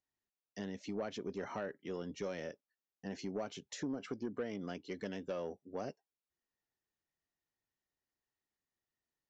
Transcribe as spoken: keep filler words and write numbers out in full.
And if you watch it with your heart, you'll enjoy it. And if you watch it too much with your brain, like, you're going to go, what?